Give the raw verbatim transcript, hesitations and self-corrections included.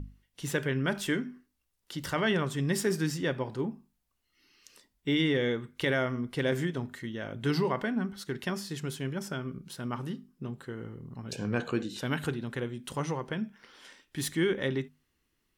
qui s'appelle Mathieu, qui travaille dans une S S deux I à Bordeaux, et euh, qu'elle a, qu'elle a vu donc, il y a deux jours à peine, hein, parce que le quinze, si je me souviens bien, c'est un, c'est un mardi. Donc, euh, c'est un mercredi. C'est un mercredi, donc elle a vu trois jours à peine, puisqu'elle est